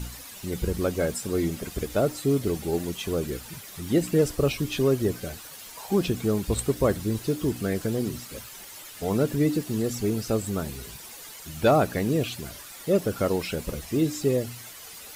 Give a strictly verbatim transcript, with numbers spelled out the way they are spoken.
не предлагает свою интерпретацию другому человеку. Если я спрошу человека, хочет ли он поступать в институт на экономиста, он ответит мне своим сознанием: да, конечно, это хорошая профессия,